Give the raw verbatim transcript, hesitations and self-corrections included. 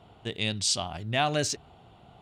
the inside. Now let's